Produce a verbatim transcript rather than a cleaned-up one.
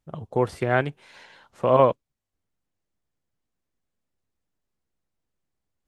او كورس يعني. فاه